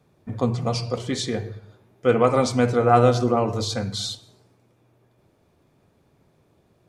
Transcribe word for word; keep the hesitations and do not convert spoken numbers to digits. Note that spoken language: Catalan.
contra la superfície, però va transmetre dades durant el descens.